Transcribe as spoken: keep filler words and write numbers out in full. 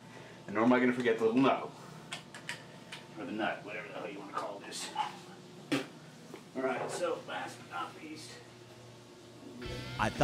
And nor am I going to forget the little knuckle. Or the nut, whatever the hell you want to call this. Alright, so last but not least, I thought